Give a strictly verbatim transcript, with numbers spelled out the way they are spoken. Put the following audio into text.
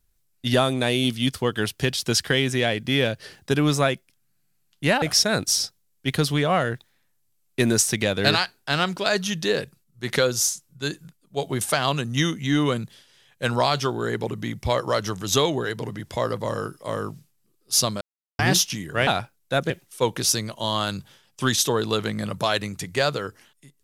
young, naive youth workers pitched this crazy idea that it was like, yeah, it makes sense because we are in this together. And I and I'm glad you did, because the what we found, and you you and and Roger were able to be part. Roger Verzeau were able to be part of our our summit mm-hmm. last year, right? Yeah, that been focusing on three-story living and abiding together.